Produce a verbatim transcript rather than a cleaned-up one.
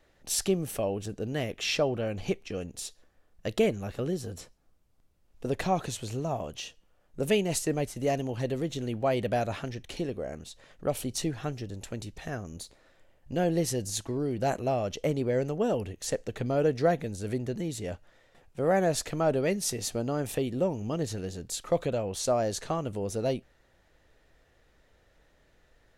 skin folds at the neck, shoulder and hip joints, again like a lizard. But the carcass was large. Levine estimated the animal had originally weighed about one hundred kilograms, roughly two hundred twenty pounds. No lizards grew that large anywhere in the world except the Komodo dragons of Indonesia. Varanus komodoensis were nine feet long monitor lizards, crocodile-sized carnivores that ate